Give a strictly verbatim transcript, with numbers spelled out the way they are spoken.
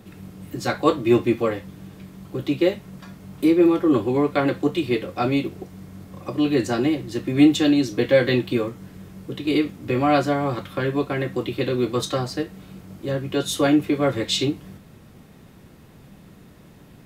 জাকত বিয়পি পৰে গতিকে এই বেমাৰটো নহবৰ কাৰণে প্ৰতিষেধক আমি আপোনালোকে জানে যে প্ৰিভেনশ্যন ইজ বেটাৰ দেন কিয়ৰ গতিকে এই বেমাৰ আজাৰৰ হাত সাৰিবৰ কাৰণে প্ৰতিষেধক ব্যৱস্থা আছে ইয়াৰ ভিতৰত সোয়াইন ফিভাৰ ভ্যাকচিন